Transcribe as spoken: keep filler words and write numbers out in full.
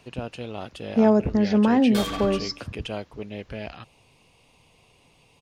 Я вот нажимаю на поиск.